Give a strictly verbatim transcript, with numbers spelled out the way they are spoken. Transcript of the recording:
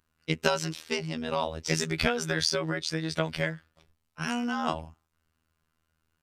It doesn't fit him at all. It's Is just, it because they're so rich they just don't care? I don't know.